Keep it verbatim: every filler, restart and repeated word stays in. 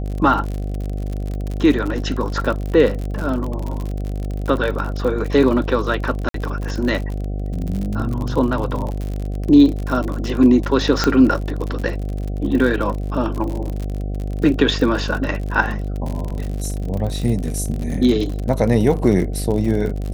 まあ、給料の一部を使って、あの例えばそういう英語の教材買ったりとかですね、あのそんなことにあの自分に投資をするんだということで、いろいろあの勉強してましたね。はい。素晴らしいですね。いえいえ。なんかね、よくそういう